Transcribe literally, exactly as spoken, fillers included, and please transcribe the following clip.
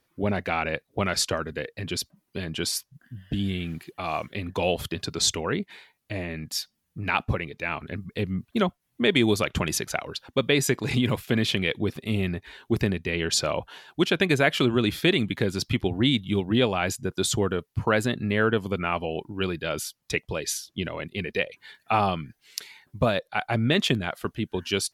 when I got it, when I started it, and just and just being um, engulfed into the story and not putting it down. And, and you know, maybe it was like twenty-six hours, but basically, you know, finishing it within within a day or so, which I think is actually really fitting, because as people read, you'll realize that the sort of present narrative of the novel really does take place, you know, in, in a day. Um, but I, I mention that for people just